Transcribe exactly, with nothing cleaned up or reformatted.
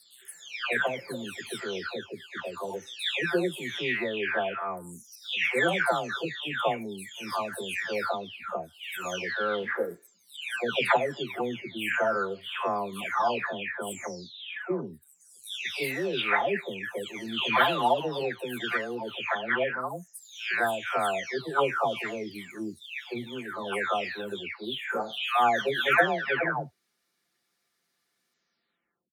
That film in particular is such a like all this. I think the other thing too, Gary, is that um, they don't find Chris keep finding in confidence that they'll find success. You know, that they're that the bike is going to be better from a power plant standpoint soon. The thing is, I think that when you combine all the little things that they're able to find right now, that uh, if it works out the way he believes he's going to work out at the end of this week, uh, they, they're going to have